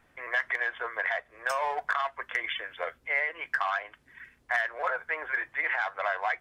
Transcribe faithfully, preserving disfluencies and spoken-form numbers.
mechanism. It had no complications of any kind. And one of the things that it did have that I liked